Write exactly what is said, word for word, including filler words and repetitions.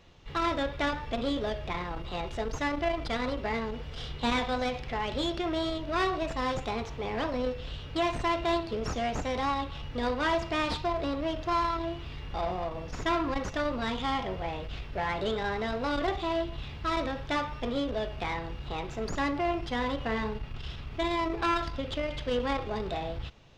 I looked up and he looked down, handsome sunburned Johnny Brown. "Have a lift," cried he to me, while his eyes danced merrily. "Yes, I thank you, sir," said I, no wise bashful in reply. Oh, someone stole my hat away, riding on a load of hay. I looked up and he looked down, handsome sunburned Johnny Brown. Then off to church we went one day,